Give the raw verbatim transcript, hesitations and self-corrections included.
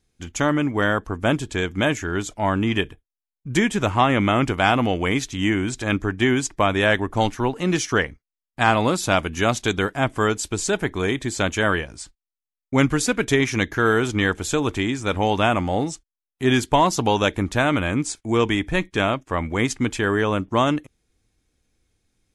Determine where preventative measures are needed. Due to the high amount of animal waste used and produced by the agricultural industry, analysts have adjusted their efforts specifically to such areas. When precipitation occurs near facilities that hold animals, it is possible that contaminants will be picked up from waste material and run